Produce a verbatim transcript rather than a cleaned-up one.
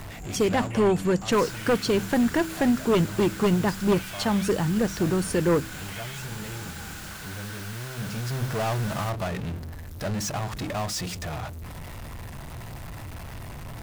chế đặc thù vượt trội, cơ chế phân cấp phân quyền, ủy quyền đặc biệt trong dự án luật thủ đô sửa đổi. Dann ist auch die Aussicht da.